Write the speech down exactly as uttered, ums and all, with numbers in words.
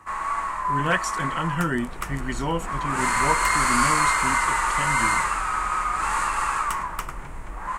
Relaxed and unhurried, he resolved that he would walk through the narrow streets of Kandy.